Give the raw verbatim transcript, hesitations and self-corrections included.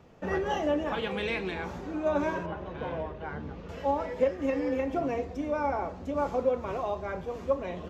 เขายังไม่เร่งเลยครับเรือฮะอ๋อเห็นเห็นเห็นช่วงไหนที่ว่าที่ว่าเขาโดนหมาแล้วออกการช่วงช่วงไหน